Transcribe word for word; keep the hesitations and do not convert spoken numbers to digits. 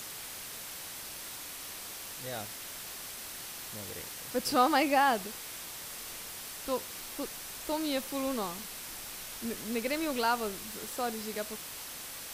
Ja, no gre. Pač, oh my god. To, to, to mi je fuluno. Ne, ne gre mi v glavo, sorry, Žiga,